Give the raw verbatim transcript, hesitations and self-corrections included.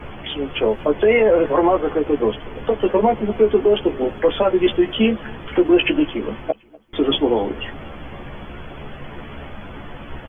Нічого. А це є громада закритого доступу. Тобто громада закритого доступу посади дійсно ті, хто ближче до тіла. Це заслуговують.